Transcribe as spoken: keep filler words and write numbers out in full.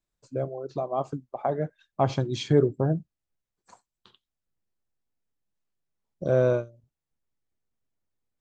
افلام ويطلع معاه في حاجه عشان يشهره، فاهم؟ آه